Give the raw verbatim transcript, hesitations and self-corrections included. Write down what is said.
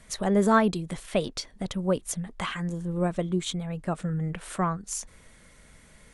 as well as I do, the fate that awaits him at the hands of the revolutionary government of France.